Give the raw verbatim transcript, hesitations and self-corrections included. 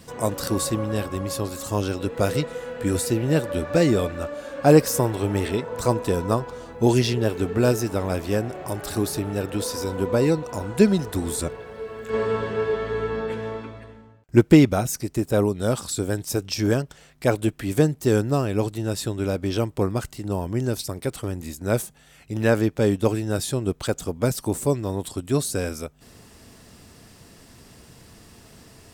Entré au séminaire des missions étrangères de Paris, puis au séminaire de Bayonne. Alexandre Méret, trente et un ans, originaire de Blazé dans la Vienne, entré au séminaire diocésain de Bayonne en deux mille douze. Le Pays Basque était à l'honneur ce vingt-sept juin, car depuis vingt et un ans et l'ordination de l'abbé Jean-Paul Martinon en mille neuf cent quatre-vingt-dix-neuf, il n'y avait pas eu d'ordination de prêtre bascophone dans notre diocèse.